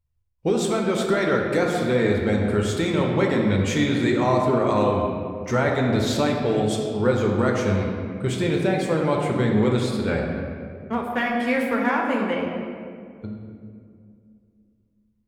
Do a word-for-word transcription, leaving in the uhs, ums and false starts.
Well, this has been just great. Our guest today has been Christina Wiggin, and she is the author of Dragon Disciples Resurrection. Christina, thanks very much for being with us today. Well, thank you for having me.